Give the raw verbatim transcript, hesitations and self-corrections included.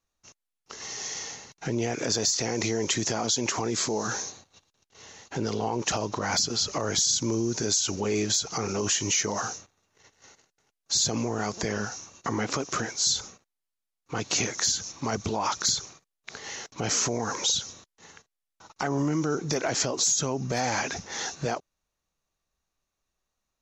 And yet, as I stand here in two thousand twenty-four, and the long, tall grasses are as smooth as waves on an ocean shore, somewhere out there are my footprints, my kicks, my blocks, my forms. I remember that I felt so bad that